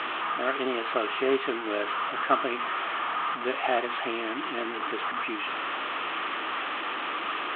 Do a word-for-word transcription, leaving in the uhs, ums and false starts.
or any association with a company that had its hand in the distribution.